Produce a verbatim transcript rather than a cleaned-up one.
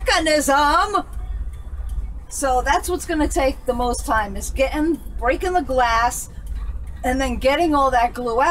mechanism. So that's what's going to take the most time, is getting, breaking the glass and then getting all that glue out.